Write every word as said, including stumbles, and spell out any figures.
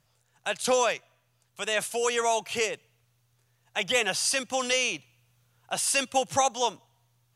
a toy for their four-year-old kid. Again, a simple need, a simple problem,